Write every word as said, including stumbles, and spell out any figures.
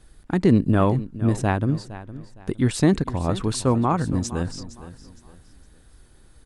I didn't know, didn't know Miss Adams, Adams, that your Santa Claus was so modern as this.